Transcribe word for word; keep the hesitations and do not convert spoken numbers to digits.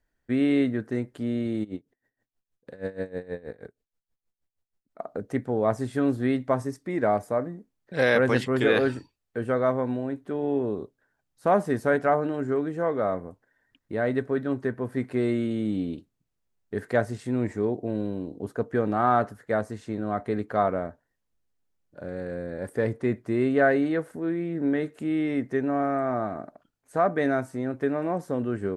vídeo, tem que, eh, a- tipo, assistir uns vídeos pra se inspirar, sabe? É, Por pode exemplo, eu, jo- crer. eu, jo- eu jogava muito. Só assim, só entrava no jogo e jogava. E aí depois de um tempo eu fiquei. Eu fiquei assistindo um jogo, um, os campeonatos, fiquei assistindo aquele cara eh, F R T T, e aí eu fui meio que tendo uma. Sabendo assim, eu tendo uma noção do jogo.